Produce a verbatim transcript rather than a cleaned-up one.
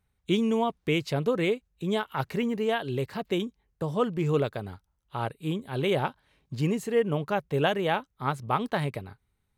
ᱤᱧ ᱱᱚᱶᱟ ᱯᱮ ᱪᱟᱸᱫᱳ ᱨᱮ ᱤᱧᱟᱹᱜ ᱟᱹᱠᱷᱨᱤᱧ ᱨᱮᱭᱟᱜ ᱞᱮᱠᱷᱟ ᱛᱮᱧ ᱴᱚᱦᱚᱞ ᱵᱤᱦᱚᱞ ᱟᱠᱟᱱᱟ ᱟᱨ ᱤᱧ ᱟᱞᱮᱭᱟᱜ ᱡᱤᱱᱤᱥ ᱨᱮ ᱱᱚᱝᱠᱟ ᱛᱮᱞᱟ ᱨᱮᱭᱟᱜ ᱟᱸᱥ ᱵᱟᱝ ᱛᱟᱦᱮᱸ ᱠᱟᱱᱟ ᱾